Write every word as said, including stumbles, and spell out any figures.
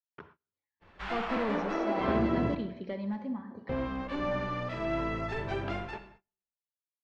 Ho preso sei alla verifica di matematica.